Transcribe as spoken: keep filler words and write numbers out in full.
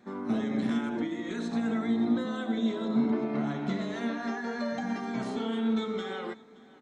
I'm happiest entering Marion. I guess I'm the Marion.